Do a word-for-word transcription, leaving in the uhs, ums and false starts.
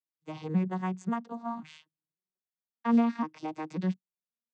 der Himmel bereits matt orange. Alecha kletterte durch